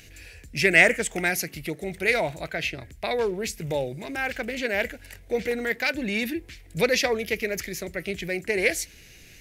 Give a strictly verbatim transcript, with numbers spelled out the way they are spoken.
genéricas, como essa aqui que eu comprei, ó, ó a caixinha, ó, Power Wrist Ball, uma marca bem genérica, comprei no Mercado Livre, vou deixar o link aqui na descrição para quem tiver interesse.